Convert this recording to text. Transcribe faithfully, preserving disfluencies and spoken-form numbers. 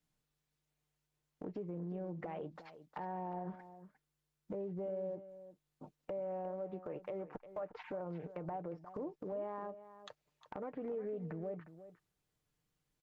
which is a new guide. Uh, there's a, uh, what do you call it, a report from a Bible school where I'll not really read word